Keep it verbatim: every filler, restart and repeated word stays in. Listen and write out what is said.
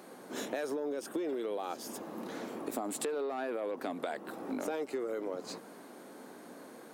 as long as Queen will last. If I'm still alive, I will come back. No. Thank you very much.